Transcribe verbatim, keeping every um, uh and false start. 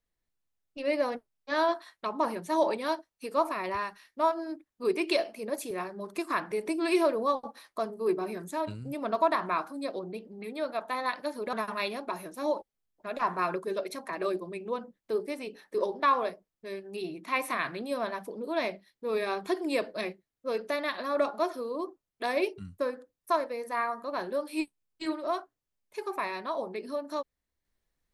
Thì bây giờ nhá, đóng bảo hiểm xã hội nhá, thì có phải là nó gửi tiết kiệm thì nó chỉ là một cái khoản tiền tích lũy thôi đúng không? Còn gửi bảo hiểm xã hội Ừ. nhưng mà nó có đảm bảo thu nhập ổn định nếu như gặp tai nạn các thứ đâu. Đằng này nhá, bảo hiểm xã hội nó đảm bảo được quyền lợi trong cả đời của mình luôn, từ cái gì, từ ốm đau này, rồi nghỉ thai sản nếu như mà là phụ nữ này, rồi à, thất nghiệp này, rồi tai nạn lao động các thứ đấy, Ừ. rồi sau này về già còn có cả lương hưu nữa. Thế có phải là nó ổn định hơn không?